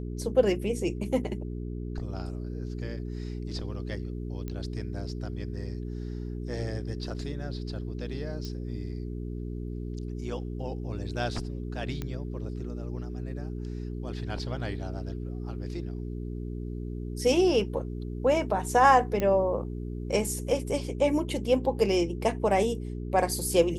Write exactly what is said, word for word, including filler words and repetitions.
súper difícil. Claro, es que, y seguro que hay otras tiendas también de, eh, de chacinas, charcuterías, y, y o, o, o les das un cariño, por decirlo de alguna manera, o al final se van a ir a dar del- al vecino. Sí, pu- puede pasar, pero es, es, es, es mucho tiempo que le dedicas por ahí para sociabilizar